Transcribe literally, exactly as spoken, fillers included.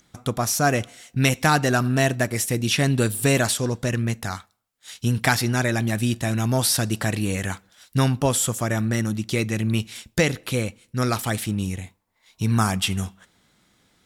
fatto passare metà della merda che stai dicendo è vera solo per metà. Incasinare la mia vita è una mossa di carriera. Non posso fare a meno di chiedermi perché non la fai finire. Immagino